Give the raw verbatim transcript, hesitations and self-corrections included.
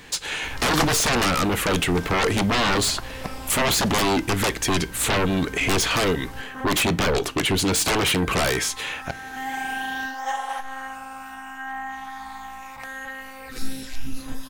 Over the summer, I'm afraid to report, he was forcibly evicted from his home, which he built, which was an astonishing place.